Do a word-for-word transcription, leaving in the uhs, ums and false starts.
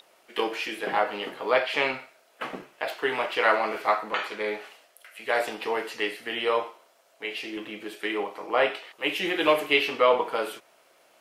dope shoes to have in your collection. That's pretty much it I wanted to talk about today. If you guys enjoyed today's video, make sure you leave this video with a like. Make sure you hit the notification bell because